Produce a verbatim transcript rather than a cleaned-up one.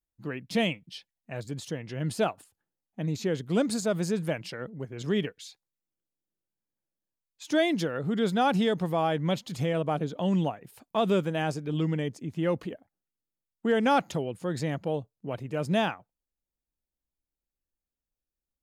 great change, as did Stranger himself, and he shares glimpses of his adventure with his readers. Stranger, who does not here provide much detail about his own life, other than as it illuminates Ethiopia. We are not told, for example, what he does now.